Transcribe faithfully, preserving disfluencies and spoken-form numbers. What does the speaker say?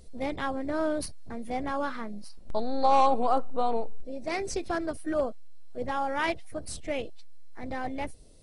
then our nose, and then our hands. Allahu Akbar. We then sit on the floor with our right foot straight and our left